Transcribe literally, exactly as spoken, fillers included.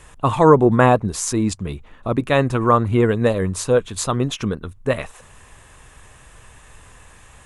A horrible madness seized me. I began to run here and there in search of some instrument of death.